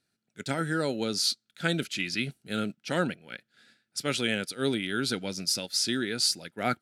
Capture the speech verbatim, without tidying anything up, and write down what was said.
Guitar Hero was kind of cheesy in a charming way. Especially in its early years, it wasn't self-serious like Rock